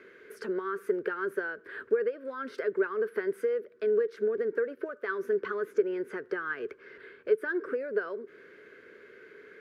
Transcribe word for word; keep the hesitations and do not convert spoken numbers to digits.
Hamas in Gaza, where they've launched a ground offensive in which more than thirty-four thousand Palestinians have died. It's unclear, though,